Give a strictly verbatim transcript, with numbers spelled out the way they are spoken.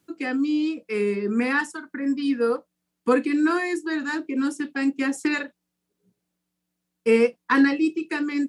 que a mí eh, me ha sorprendido, porque no es verdad que no sepan qué hacer. Eh, analíticamente